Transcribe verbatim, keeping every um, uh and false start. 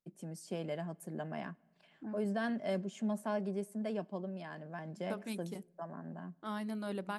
ettiğimiz şeyleri hatırlamaya. O Evet, yüzden e, bu şu masal gecesini de yapalım yani bence tabii kısa bir ki. zamanda. Aynen öyle. Ben